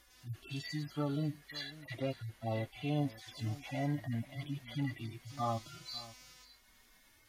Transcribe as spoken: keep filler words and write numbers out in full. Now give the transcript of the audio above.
The pieces were linked together by appearances in Ken and Eddie Kennedy Barbers.